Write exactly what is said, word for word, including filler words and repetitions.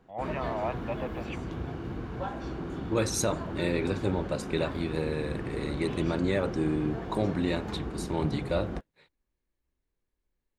On revient à l'adaptation. Ouais, c'est ça, euh, exactement, parce qu'elle arrive, euh, et il y a des manières de combler un petit peu son handicap.